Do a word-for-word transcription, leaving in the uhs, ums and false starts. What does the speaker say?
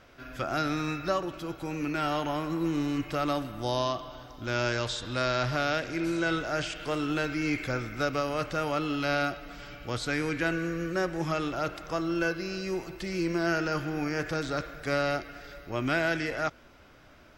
فأنذرتكم نارا تلظى لا يصلاها إلا الأشقى الذي كذب وتولى وسيجنبها الأتقى الذي يؤتي ماله يتزكى وما لأحد